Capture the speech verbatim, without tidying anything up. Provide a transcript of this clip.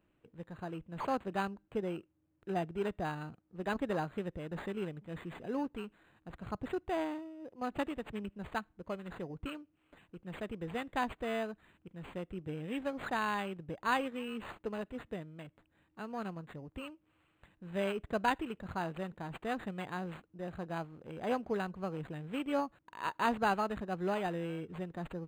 וככה להתנסות, וגם כדי להגדיל את ה... וגם כדי להרחיב את הידע שלי למקרה שישאלו אותי, אז ככה פשוט מצאתי את עצמי מתנסה בכל מיני שירותים. התנסיתי בזנקסטר, התנסיתי בריברסייד, באייריס, זאת אומרת, יש באמת המון המון שירותים. והתקבעתי לי ככה על זנקסטר, שמאז, דרך אגב, היום כולם כבר יש להם וידאו. אז בעבר, דרך אגב, לא היה לזנקסטר